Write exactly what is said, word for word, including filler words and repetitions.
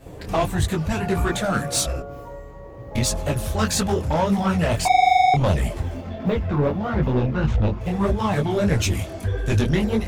Offers competitive returns and flexible online access to money. Make the reliable investment in reliable energy. The Dominion